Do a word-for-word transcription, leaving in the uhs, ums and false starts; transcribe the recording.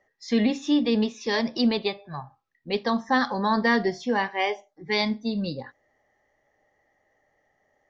Celui-ci démissionne immédiatement, mettant fin au mandat de Juárez Veintimilla.